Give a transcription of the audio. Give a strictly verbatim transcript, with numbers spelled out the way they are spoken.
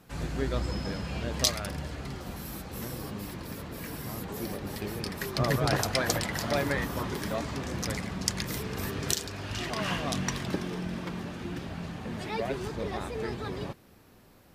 Вы как это? Oh right, I thought you meant, I thought you meant it's probably off or something. Oh. I'm surprised it's got that.